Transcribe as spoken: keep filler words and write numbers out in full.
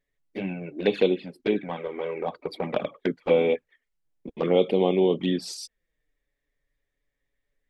ein lächerliches Bild, meiner Meinung nach, dass man da abgibt, weil man hört immer nur, wie es